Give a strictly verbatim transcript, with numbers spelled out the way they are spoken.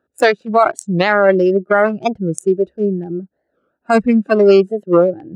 so she watched narrowly the growing intimacy between them, hoping for Louise's ruin.